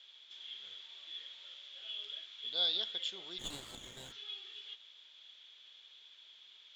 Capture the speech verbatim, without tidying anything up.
да я хочу выйти из игры